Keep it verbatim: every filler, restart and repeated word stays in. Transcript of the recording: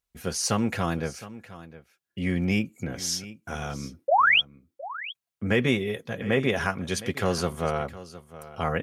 for some kind of some kind of uniqueness. Um, um, maybe it, maybe it happened just because of uh, our